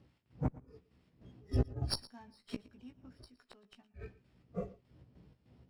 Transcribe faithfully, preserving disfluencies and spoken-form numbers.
цыганские клипы в тик токе.